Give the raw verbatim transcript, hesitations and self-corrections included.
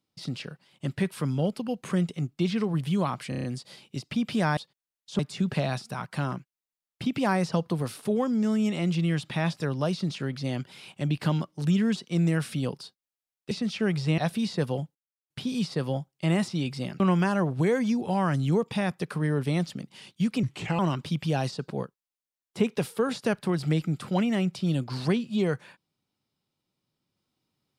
licensure and pick from multiple print and digital review options is P P I two pass dot com. P P I has helped over four million engineers pass their licensure exam and become leaders in their fields. Licensure exam, F E Civil, P E Civil, and S E exam. So no matter where you are on your path to career advancement, you can count on P P I support. Take the first step towards making twenty nineteen a great year